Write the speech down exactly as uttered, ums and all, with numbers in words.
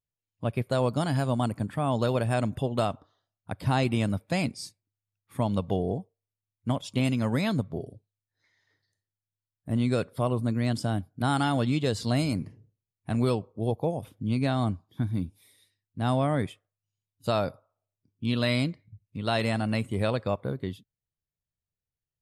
Like if they were going to have them under control, they would have had them pulled up a K down the fence from the bore, not standing around the bore. And you got fellas on the ground saying, no, no, well, you just land and we'll walk off. And you're going, no worries. So you land, you lay down underneath your helicopter because